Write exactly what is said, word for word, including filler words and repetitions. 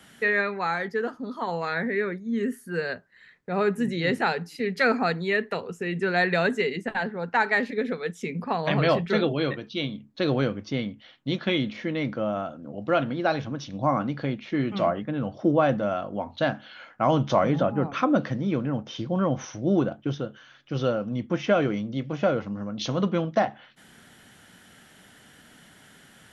跟人玩，觉得很好玩，很有意思，然后自己也想去，正好你也懂，所以就来了解一下，说大概是个什么情况，我哎，没有，好去准备。这个我有个建议，这个我有个建议，你可以去那个，我不知道你们意大利什么情况啊，你可以去找嗯，一个那种户外的网站，然后找一找，就是哦，他们肯定有那种提供这种服务的，就是就是你不需要有营地，不需要有什么什么，你什么都不用带，